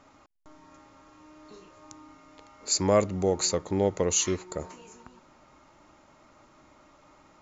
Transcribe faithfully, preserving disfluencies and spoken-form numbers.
смарт бокс окко прошивка